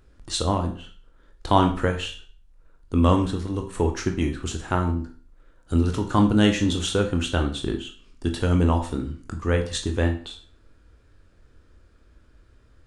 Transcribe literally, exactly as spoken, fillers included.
Besides, time pressed, the moment of the looked-for tribute was at hand, and little combinations of circumstances determine often the greatest event.